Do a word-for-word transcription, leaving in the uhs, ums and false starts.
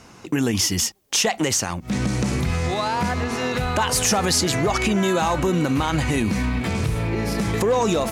releases. Check this out. That's Travis's rocking new album, The Man Who. For all your